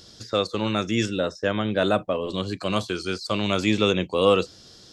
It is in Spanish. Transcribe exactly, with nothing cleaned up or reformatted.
Esas son unas islas, se llaman Galápagos, no sé si conoces, es- son unas islas en Ecuador.